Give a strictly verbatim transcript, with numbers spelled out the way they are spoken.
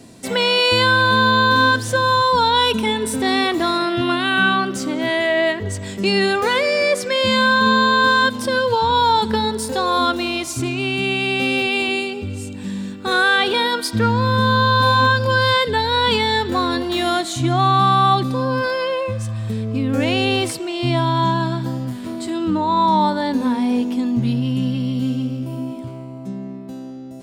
Me up so I can stand on mountains. You raise me up to walk on stormy seas. I am strong when I am on your shoulders. You raise me up to more than I can be.